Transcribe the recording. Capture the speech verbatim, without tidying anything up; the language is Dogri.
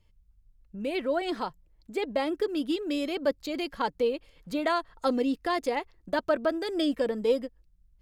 में रोहें हा जे बैंक मिगी मेरे बच्चे दे खाते, जेह्ड़ा अमरीका च ऐ, दा प्रबंधन नेईं करन देग।